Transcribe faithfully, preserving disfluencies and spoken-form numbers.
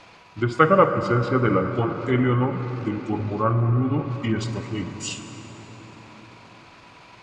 Destaca la presencia del halcón Heliodor, del cormorán moñudo y estorninos.